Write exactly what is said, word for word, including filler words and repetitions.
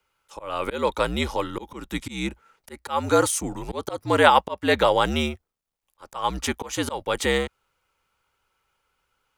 थळाव्या लोकांनी हल्लो करतकीर ते कामगार सोडून वतात मरे आपापल्या गांवांनी. आतां आमचें कशें जावपाचें?